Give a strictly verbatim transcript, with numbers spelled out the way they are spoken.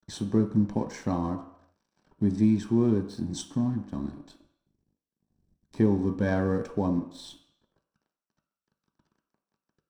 It's a broken potsherd with these words inscribed on it: "Kill the bearer at once."